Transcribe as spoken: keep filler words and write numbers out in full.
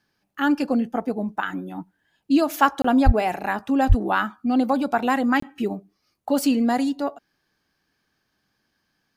anche con il proprio compagno. Io ho fatto la mia guerra, tu la tua, non ne voglio parlare mai più. Così il marito